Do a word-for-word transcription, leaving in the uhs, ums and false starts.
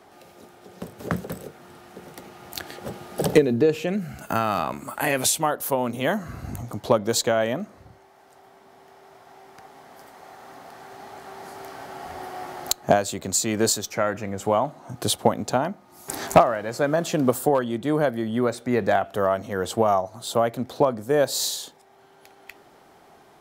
In addition, um, I have a smartphone here. You can plug this guy in. As you can see, this is charging as well at this point in time. Alright, as I mentioned before, you do have your U S B adapter on here as well. So I can plug this